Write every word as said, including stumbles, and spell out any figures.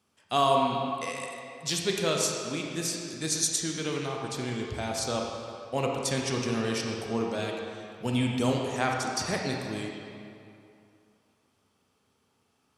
Um, just because we this this is too good of an opportunity to pass up on a potential generational quarterback when you don't have to technically